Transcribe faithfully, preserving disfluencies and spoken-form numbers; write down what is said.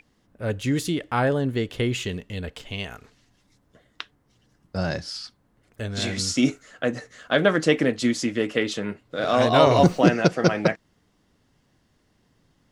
A juicy island vacation in a can. Nice. And then, juicy. I, I've never taken a juicy vacation. I'll, I'll, I'll plan that for my next.